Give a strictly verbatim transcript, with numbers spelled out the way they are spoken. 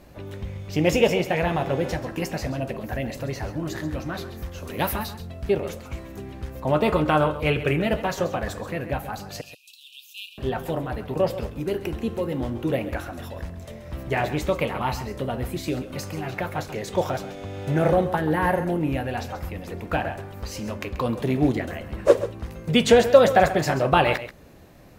Si me sigues en Instagram, aprovecha porque esta semana te contaré en Stories algunos ejemplos más sobre gafas y rostros. Como te he contado, el primer paso para escoger gafas es la forma de tu rostro y ver qué tipo de montura encaja mejor. Ya has visto que la base de toda decisión es que las gafas que escojas no rompan la armonía de las facciones de tu cara, sino que contribuyan a ella. Dicho esto, estarás pensando, vale,